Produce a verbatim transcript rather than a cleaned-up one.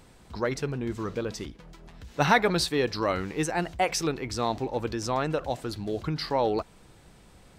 greater maneuverability. The Haggomosphere drone is an excellent example of a design that offers more control